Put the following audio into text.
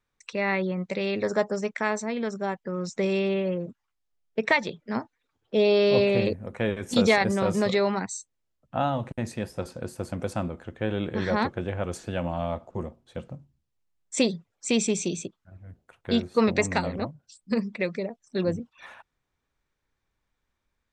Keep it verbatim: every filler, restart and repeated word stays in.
que hay entre los gatos de casa y los gatos de, de calle, ¿no? Ok, Eh, ok, y estás, ya no, estás, no llevo más. ah, ok, sí, estás, estás empezando. Creo que el, el gato Ajá. callejero se llama Kuro, ¿cierto? Sí, sí, sí, sí, sí. Ajá, creo que Y es come como un pescado, ¿no? largo. Creo que era algo así.